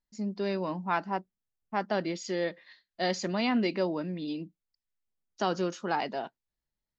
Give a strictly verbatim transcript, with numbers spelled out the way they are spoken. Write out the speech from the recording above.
星堆文化它它到底是呃什么样的一个文明造就出来的？